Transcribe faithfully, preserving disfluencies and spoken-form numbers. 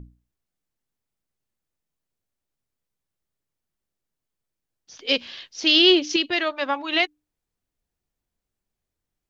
Eh, sí, sí, pero me va muy lento.